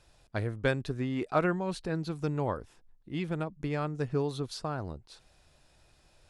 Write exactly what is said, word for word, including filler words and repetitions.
I have been to the uttermost ends of the north, even up beyond the hills of silence.